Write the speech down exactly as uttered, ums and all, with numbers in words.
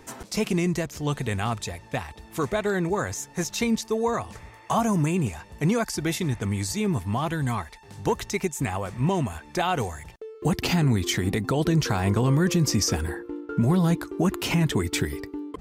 Take an in-depth look at an object that, for better and worse, has changed the world. Automania, a new exhibition at the Museum of Modern Art. Book tickets now at MoMA dot org. What can we treat at Golden Triangle Emergency Center? More like, what can't we treat?